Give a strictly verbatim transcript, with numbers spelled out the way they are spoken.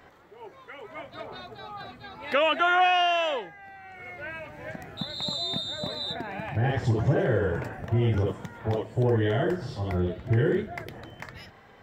Go on, go, go! Max LeClaire gains of four yards on the carry.